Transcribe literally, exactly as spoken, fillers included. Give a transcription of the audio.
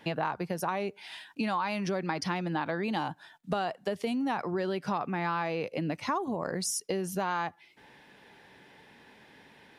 of that because I, you know, I enjoyed my time in that arena. But the thing that really caught my eye in the cow horse is that